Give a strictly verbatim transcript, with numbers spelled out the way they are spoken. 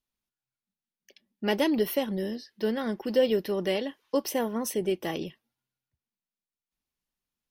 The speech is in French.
Madame de Ferneuse donna un coup d'œil autour d'elle, observant ces détails.